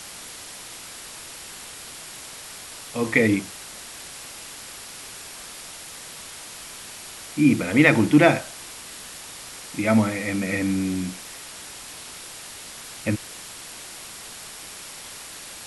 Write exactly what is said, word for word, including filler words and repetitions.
Ok. Y para mí la cultura, digamos, en, en- en